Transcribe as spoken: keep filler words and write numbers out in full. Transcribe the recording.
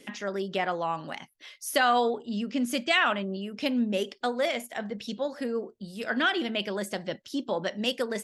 naturally get along with. So you can sit down and you can make a list of the people who you, or not even make a list of the people, but make a list